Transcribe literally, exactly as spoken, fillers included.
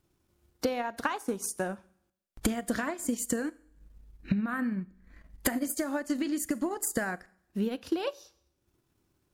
Der dreißigste. Der dreißigste? Mann, dann ist ja heute Willis Geburtstag. Wirklich?